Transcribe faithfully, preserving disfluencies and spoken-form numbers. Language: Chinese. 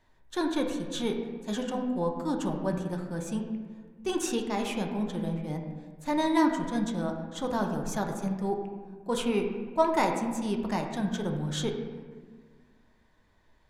政治体制才是中国各种问题的核心。定期改选公职人员，才能让主政者受到有效的监督。过去光改经济不改政治的模式，